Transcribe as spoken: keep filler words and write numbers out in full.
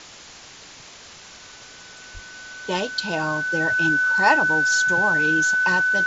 They tell their incredible stories at the